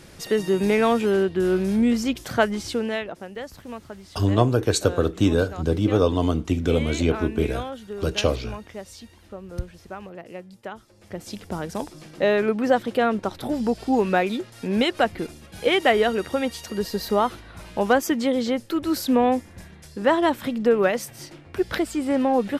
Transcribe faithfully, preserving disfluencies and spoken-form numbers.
espèce de mélange de musique traditionnelle, enfin d'instruments traditionnels. El nom d'aquesta partida deriva del nom antic de la masia propera, la Xosa. Comme, je sais pas moi, la, la guitare classique par exemple. Euh, le blues africain, t'en retrouves beaucoup au Mali, mais pas que. Et d'ailleurs, le premier titre de ce soir, on va se diriger tout doucement vers l'Afrique de l'Ouest, plus précisément au Burkina.